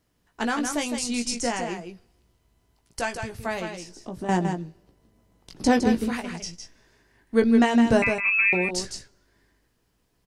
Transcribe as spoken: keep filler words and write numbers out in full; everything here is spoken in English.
And I'm, and I'm saying, saying to you today, don't, don't be afraid, afraid of them. them. Don't, don't be afraid. afraid. Remember, Remember Lord.